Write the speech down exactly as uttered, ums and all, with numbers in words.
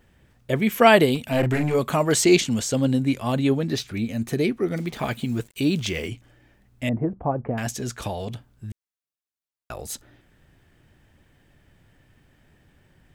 Every Friday, I bring you a conversation with someone in the audio industry, and today we're going to be talking with A J, and his podcast is called The Files.